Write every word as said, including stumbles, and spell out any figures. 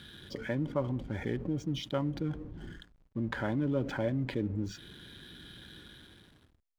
aus einfachen Verhältnissen stammte und keine Lateinkenntnisse